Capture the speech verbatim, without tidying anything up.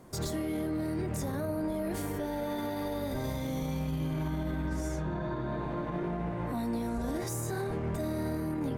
Streaming down your face. When you lose something you